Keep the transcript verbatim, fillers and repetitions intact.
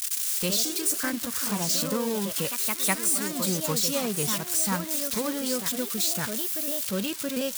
弟子術監督から指導を受け、ひゃくさんじゅうごしあいでひゃくさん盗塁を記録したトリプル A